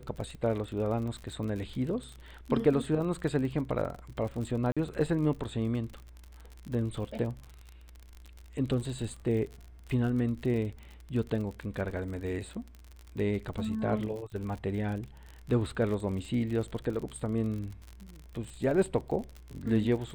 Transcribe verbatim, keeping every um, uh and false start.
capacitar a los ciudadanos que son elegidos, porque uh-huh. los ciudadanos que se eligen para, para funcionarios es el mismo procedimiento de un sorteo. Entonces, este, finalmente yo tengo que encargarme de eso, de capacitarlos, uh-huh. del material, de buscar los domicilios, porque luego pues también, pues ya les tocó, uh-huh. les llevo su